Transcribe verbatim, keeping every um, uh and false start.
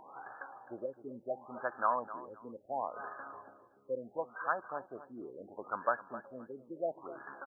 Direct injection technology has been applied that injects high-pressure fuel into the combustion chamber directly